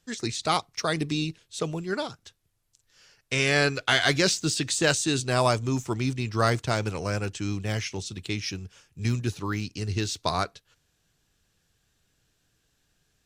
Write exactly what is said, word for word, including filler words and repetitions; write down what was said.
Seriously, stop trying to be someone you're not. And I, I guess the success is now I've moved from evening drive time in Atlanta to national syndication noon to three in his spot.